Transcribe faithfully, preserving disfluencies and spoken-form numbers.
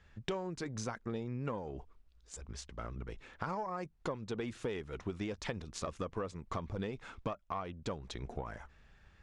"Don't exactly know," said Mister Bounderby, "how I come to be favoured with the attendance of the present company, but I don't inquire."